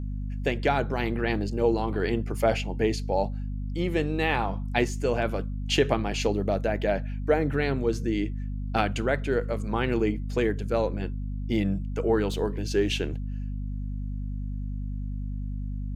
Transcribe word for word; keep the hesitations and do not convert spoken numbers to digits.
Thank God Brian Graham is no longer in professional baseball. Even now, I still have a chip on my shoulder about that guy. Brian Graham was the uh, director of minor league player development in the Orioles organization.